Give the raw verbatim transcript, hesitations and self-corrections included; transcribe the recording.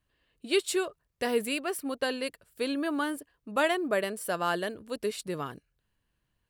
یہِ چھُ تہذیٖبس مُتعلق فلمہِ منٛز بڑٮ۪ن بڑٮ۪ن سوالن وٕتِش دِوان۔